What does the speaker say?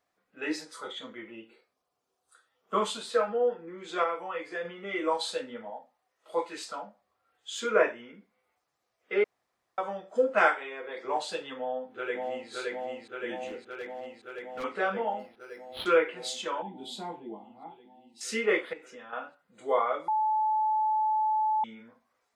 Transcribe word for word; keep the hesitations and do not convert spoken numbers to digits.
les instructions bibliques. Dans ce sermon, nous avons examiné l'enseignement protestant sur la dîme et nous avons comparé avec l'enseignement de l'Église, de l'Église, de l'Église, de l'Église, de l'Église, notamment sur la question de savoir si les chrétiens doivent